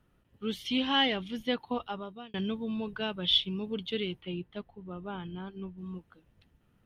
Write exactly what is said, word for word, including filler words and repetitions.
Rusiha yavuze ko ababana n'ubumuga bashima uburyo Leta yita ku babana n'ubumuga.